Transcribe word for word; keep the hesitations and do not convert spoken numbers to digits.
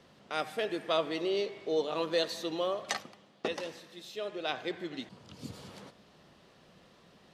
afin de parvenir au renversement des institutions de la République.